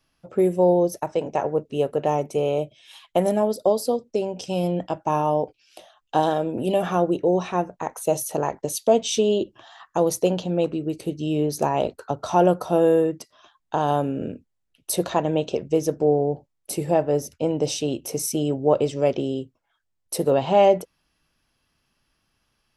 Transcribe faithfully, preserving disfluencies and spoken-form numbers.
approvals. I think that would be a good idea. And then I was also thinking about, um, you know, how we all have access to like the spreadsheet. I was thinking maybe we could use like a color code, um, to kind of make it visible to whoever's in the sheet to see what is ready to go ahead.